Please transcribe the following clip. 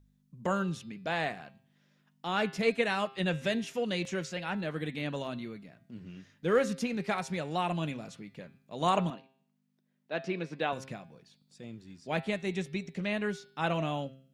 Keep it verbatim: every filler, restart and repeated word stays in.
burns me bad, I take it out in a vengeful nature of saying, I'm never going to gamble on you again. Mm-hmm. There is a team that cost me a lot of money last weekend. A lot of money. That team is the Dallas Cowboys. Same easy. Why can't they just beat the Commanders? I don't know.